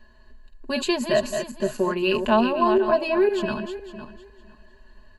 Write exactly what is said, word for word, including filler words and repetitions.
Which is this, the forty-eight dollar one or the original?